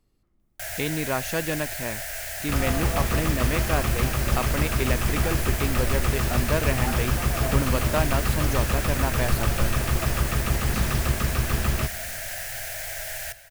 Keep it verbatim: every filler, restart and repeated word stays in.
ਇਹ ਨਿਰਾਸ਼ਾਜਨਕ ਹੈ ਕਿ ਮੈਨੂੰ ਆਪਣੇ ਨਵੇਂ ਘਰ ਲਈ ਆਪਣੇ ਇਲੈਕਟ੍ਰੀਕਲ ਫਿਟਿੰਗ ਬਜਟ ਦੇ ਅੰਦਰ ਰਹਿਣ ਲਈ ਗੁਣਵੱਤਾ ਨਾਲ ਸਮਝੌਤਾ ਕਰਨਾ ਪੈ ਸਕਦਾ ਹੈ।